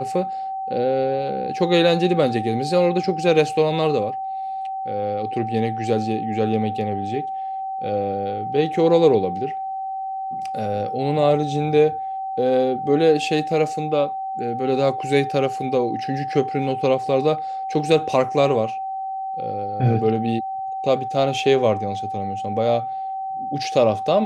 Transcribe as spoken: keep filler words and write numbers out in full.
tarafı, eee, çok eğlenceli bence gezmesi. Orada çok güzel restoranlar da var. Eee, oturup yine güzelce güzel yemek yenebilecek. Eee, belki oralar olabilir. Eee, onun haricinde, eee, böyle şey tarafında, eee, böyle daha kuzey tarafında o üçüncü köprünün o taraflarda çok güzel parklar var. Eee, Evet. böyle bir hatta bir tane şey vardı yanlış hatırlamıyorsam. Bayağı uç tarafta ama